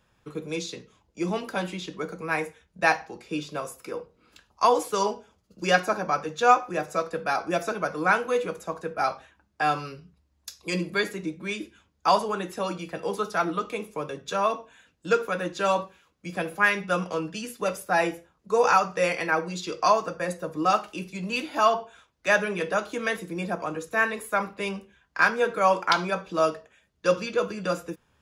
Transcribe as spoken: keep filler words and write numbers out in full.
recognition. Your home country should recognize that vocational skill. Also, we have talked about the job. We have talked about we have talked about the language. We have talked about um, university degree. I also want to tell you, you can also start looking for the job. Look for the job. You can find them on these websites. Go out there, and I wish you all the best of luck. If you need help gathering your documents, if you need help understanding something, I'm your girl. I'm your plug. w w w dot